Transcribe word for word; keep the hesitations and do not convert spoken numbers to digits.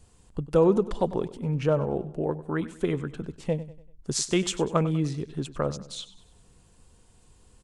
But though the public in general bore great favor to the king, the states were uneasy at his presence.